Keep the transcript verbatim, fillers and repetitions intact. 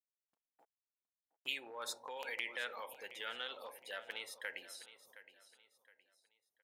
He was co-editor of the "Journal of Japanese Studies".